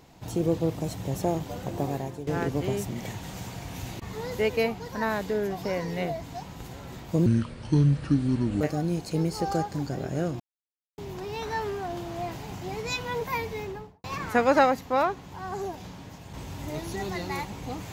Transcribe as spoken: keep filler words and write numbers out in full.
집어볼까 싶어서 아빠가 라지를 라지. 입어봤습니다. 네 개. 하나, 둘, 셋, 넷. 음, 큰 쪽으로 보더니 재밌을 것 같은가 봐요. 저거 사고 싶어? 어.